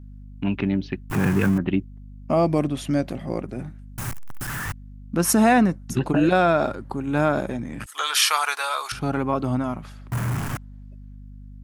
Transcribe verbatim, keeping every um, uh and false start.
ممكن يمسك ريال مدريد. اه برضو سمعت الحوار ده، بس هانت بس كلها كلها يعني خلال الشهر ده او الشهر اللي بعده هنعرف.